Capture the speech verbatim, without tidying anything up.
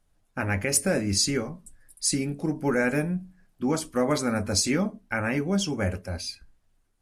En aquesta edició s'hi incorporaren dues proves de natació en aigües obertes.